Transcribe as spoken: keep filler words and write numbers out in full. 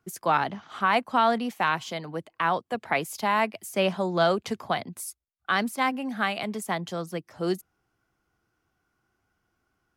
Squad, high quality fashion without the price tag. Say hello to Quince. I'm snagging high-end essentials like cozy